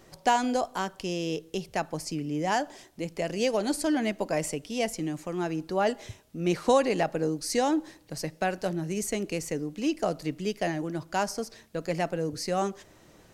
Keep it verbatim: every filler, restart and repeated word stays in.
apostando a que esta posibilidad de este riego, no solo en época de sequía, sino en forma habitual, mejore la producción. Los expertos nos dicen que se duplica o triplica en algunos casos lo que es la producción.